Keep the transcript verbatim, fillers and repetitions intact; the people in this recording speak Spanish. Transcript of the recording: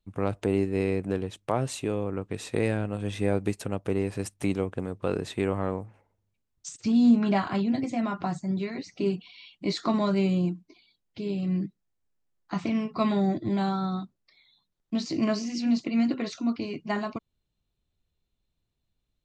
por las pelis de, del espacio, lo que sea. No sé si has visto una peli de ese estilo que me puedes decir o algo. Sí, mira, hay una que se llama Passengers, que es como de que mm, hacen como una, no sé, no sé si es un experimento, pero es como que dan la